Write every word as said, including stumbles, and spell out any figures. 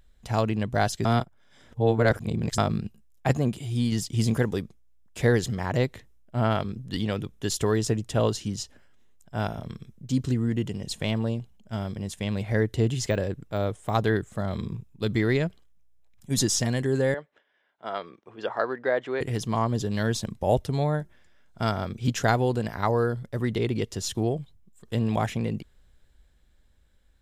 mentality Nebraska, uh, or whatever. Even um, I think he's he's incredibly charismatic. Um, you know, the, the stories that he tells, he's um, deeply rooted in his family, um, in his family heritage. He's got a, a father from Liberia who's a senator there, um, who's a Harvard graduate. His mom is a nurse in Baltimore. Um, he traveled an hour every day to get to school in Washington, D C